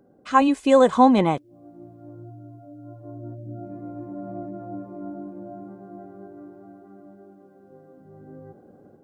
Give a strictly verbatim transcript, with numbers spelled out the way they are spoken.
how you feel at home in it.